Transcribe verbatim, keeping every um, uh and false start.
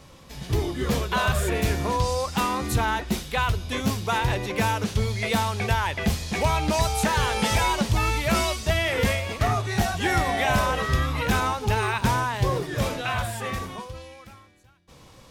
I said, hold on tight, you gotta do right, you gotta boogie all night. One more time, you gotta boogie all day, you gotta boogie all night. I said, hold on tight.